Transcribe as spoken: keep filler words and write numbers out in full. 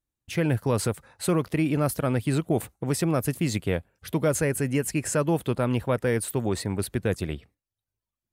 начальных классов, сорок три иностранных языков, восемнадцать физики. Что касается детских садов, то там не хватает сто восемь воспитателей.